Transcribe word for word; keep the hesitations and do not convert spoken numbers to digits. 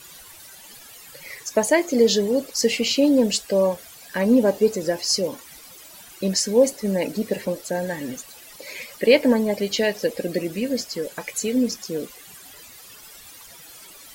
Спасатели живут с ощущением, что они в ответе за все. Им свойственна гиперфункциональность. При этом они отличаются трудолюбивостью, активностью